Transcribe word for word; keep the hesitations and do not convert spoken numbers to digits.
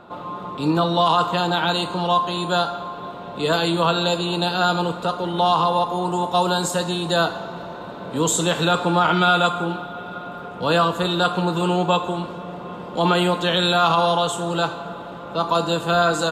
إن الله كان عليكم رقيبا يا أيها الذين آمنوا اتقوا الله وقولوا قولا سديدا يصلح لكم أعمالكم ويغفر لكم ذنوبكم ومن يطع الله ورسوله فقد فاز